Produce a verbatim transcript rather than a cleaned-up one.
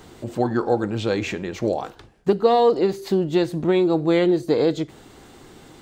for your organization is what? The goal is to just bring awareness to education.